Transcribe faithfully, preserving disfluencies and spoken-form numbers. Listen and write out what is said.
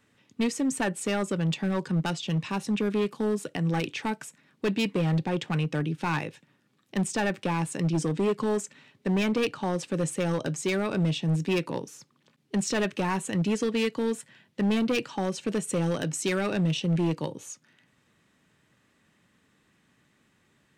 Newsom said sales of internal combustion passenger vehicles and light trucks would be banned by twenty thirty-five. Instead of gas and diesel vehicles, the mandate calls for the sale of zero-emissions vehicles. Instead of gas and diesel vehicles, the mandate calls for the sale of zero-emission vehicles.